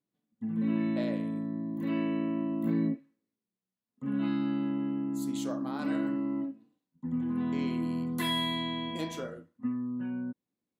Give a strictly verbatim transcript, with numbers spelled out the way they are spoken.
A, C sharp minor, E, intro,